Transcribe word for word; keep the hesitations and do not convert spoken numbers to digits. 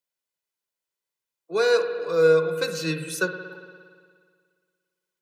Ouais, heu, en fait, j'ai vu ça